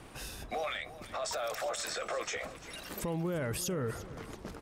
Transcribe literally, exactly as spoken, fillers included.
Warning. Hostile forces approaching. From where, sir?